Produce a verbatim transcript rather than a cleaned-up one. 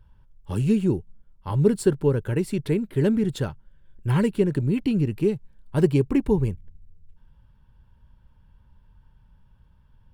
அய்யய்யோ! அம்ரித்சர் போற கடைசி ட்ரெயின் கிளம்பிருச்சா? நாளைக்கு எனக்கு மீட்டிங் இருக்கே, அதுக்கு எப்படி போவேன்?